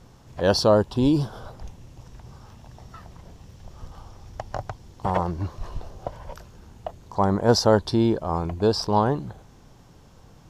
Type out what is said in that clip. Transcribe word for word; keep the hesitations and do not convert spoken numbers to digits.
S R T on climb S R T on this line.